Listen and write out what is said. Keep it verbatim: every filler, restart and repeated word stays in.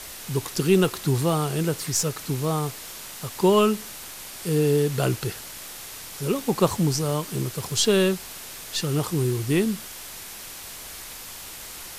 דוקטרינה כתובה, אין לה תפיסה כתובה, הכל אה, בעל פה. זה לא כל כך מוזר אם אתה חושב שאנחנו יהודים,